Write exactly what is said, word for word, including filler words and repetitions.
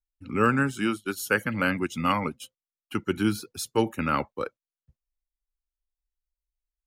Learners use this second language knowledge to produce spoken output.